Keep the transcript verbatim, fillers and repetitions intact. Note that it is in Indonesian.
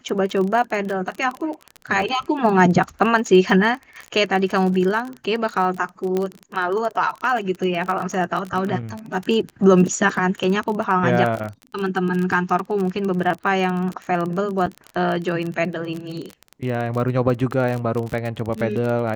coba-coba pedal, tapi aku kayaknya aku mau ngajak teman sih, karena kayak tadi kamu bilang kayak bakal takut, malu atau apa gitu ya kalau misalnya tahu-tahu Hmm. datang, tapi belum bisa kan. Kayaknya aku bakal ngajak Ya, teman-teman kantorku mungkin beberapa yang available buat eh, join pedal ini. ya yang baru nyoba juga, yang baru pengen coba Iya. pedal.